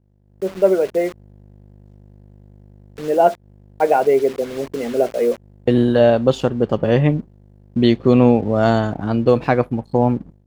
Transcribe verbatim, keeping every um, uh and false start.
الشخص ده بيبقى شايف ان القتل حاجه عاديه جدا وممكن يعملها في اي وقت. البشر بطبعهم بيكونوا آه، عندهم حاجة في مخهم